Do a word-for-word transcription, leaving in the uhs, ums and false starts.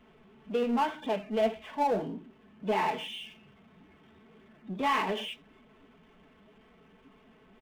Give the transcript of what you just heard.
They must have left home, dash, dash,